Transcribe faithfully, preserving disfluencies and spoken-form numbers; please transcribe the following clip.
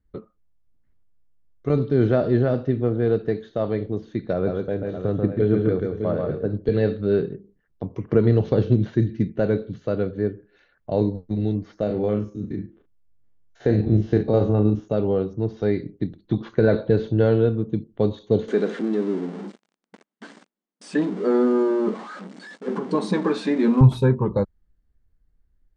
Pronto, eu já, eu já estive a ver até que está bem classificada, que está interessante, e depois eu penso, pá, eu tenho pena é de. Pá, porque para mim não faz muito sentido estar a começar a ver algo do mundo de Star Wars, tipo, sem conhecer quase nada de Star Wars. Não sei, tipo, tu que se calhar conheces melhor, né, do tipo, podes esclarecer essa minha dúvida. Sim, eh, é porque estão sempre a sair, eu não sei por acaso.